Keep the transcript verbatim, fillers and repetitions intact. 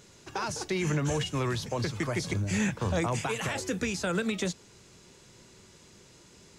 Ask Steve an emotionally responsive question. I'll back it has up. to be so. Let me just...